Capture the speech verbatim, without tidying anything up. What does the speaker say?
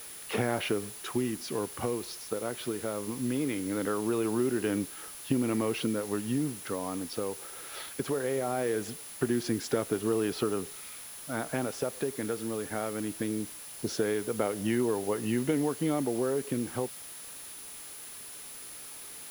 cache of tweets or posts that actually have meaning and that are really rooted in human emotion that were you've drawn. And so it's where A I is producing stuff that's really sort of uh, antiseptic and doesn't really have anything to say about you or what you've been working on, but where it can help